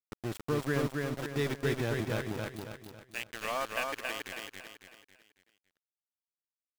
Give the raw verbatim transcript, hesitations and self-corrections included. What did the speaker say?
this program. David, great to have you back. Thank you, Rob. Happy to be here.